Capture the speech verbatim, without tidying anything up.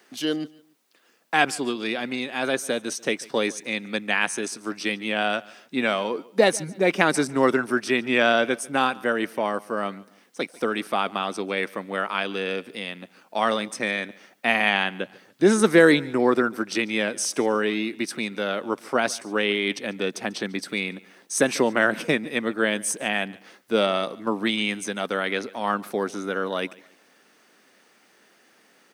Jin? Absolutely. I mean, as I said, this takes place in Manassas, Virginia. You know, that's that counts as Northern Virginia. That's not very far from, it's like thirty-five miles away from where I live in Arlington. And this is a very Northern Virginia story between the repressed rage and the tension between Central American immigrants and the Marines and other, I guess, armed forces that are like,